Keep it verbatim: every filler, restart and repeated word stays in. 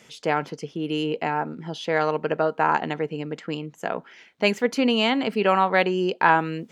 down to Tahiti. Um, he'll share a little bit about that and everything in between. So thanks for tuning in. If you don't already um,